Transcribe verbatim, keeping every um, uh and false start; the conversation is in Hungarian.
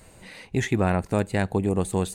és hibának tartják, hogy Oroszország